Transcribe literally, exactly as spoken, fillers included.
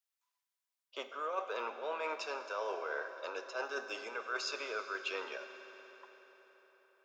He grew up in Wilmington, Delaware, and attended the University of Virginia.